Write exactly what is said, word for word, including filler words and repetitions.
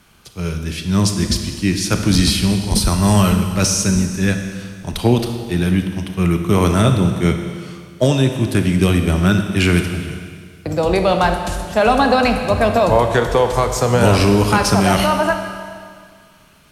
des Finances d'expliquer sa position concernant le pass sanitaire, entre autres, et la lutte contre le corona. Donc, euh, on écoute Avigdor Lieberman et je vais traduire. Avigdor Lieberman, shalom Adoni, boker tov. Boker tov, Chag Sameach. Bonjour, Chag Sameach.